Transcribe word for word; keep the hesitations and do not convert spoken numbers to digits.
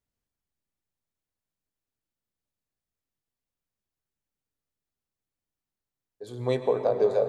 Eso es muy importante, o sea,